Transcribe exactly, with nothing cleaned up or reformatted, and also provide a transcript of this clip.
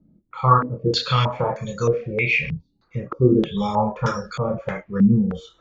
Part of his contract negotiations included long-term contract renewals